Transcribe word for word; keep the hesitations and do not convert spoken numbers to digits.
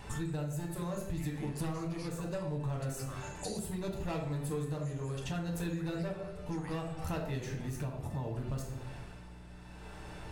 მხრიდან ზეწოლას ფიზიკურ ძალადობასა და მუქარას. უსმინოთ ფრაგმენტს ოცდამილოვას ჩანაწერიდან და გურგა ხატიაშვილის გამოხმაურებას.